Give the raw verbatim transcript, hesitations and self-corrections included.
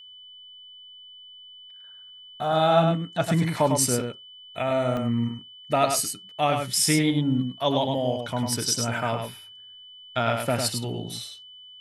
Um, I think a concert. Um, that's I've seen a lot more concerts than I have uh, festivals.